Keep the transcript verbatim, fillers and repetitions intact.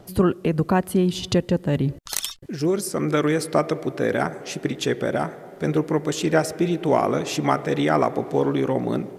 Ministrul Educației și Cercetării. Jur să-mi dăruiesc toată puterea și priceperea pentru propășirea spirituală și materială a poporului român,